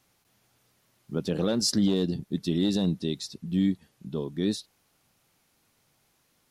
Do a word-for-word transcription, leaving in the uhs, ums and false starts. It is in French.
Waterlands Lied utilise un texte du d'August